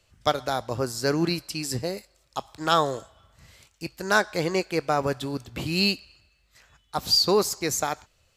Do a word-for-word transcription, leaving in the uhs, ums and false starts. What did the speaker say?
पर्दा बहुत ज़रूरी चीज़ है, अपनाओ। इतना कहने के बावजूद भी अफसोस के साथ